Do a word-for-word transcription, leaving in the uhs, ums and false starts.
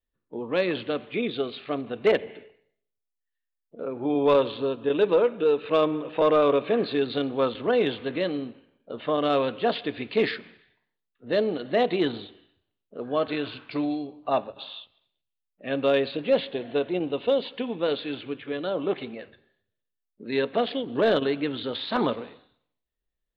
who raised up Jesus from the dead, uh, who was uh, delivered uh, from for our offenses and was raised again uh, for our justification, then that is uh, what is true of us. And I suggested that in the first two verses which we are now looking at, the apostle rarely gives a summary